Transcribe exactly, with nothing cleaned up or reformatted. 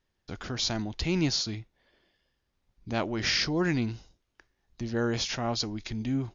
occur simultaneously. That way shortening the various trials that we can do